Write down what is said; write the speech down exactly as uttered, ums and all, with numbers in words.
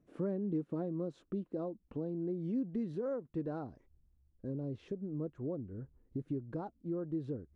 Friend, if I must speak out plainly, you deserve to die. And I shouldn't much wonder if you got your desert.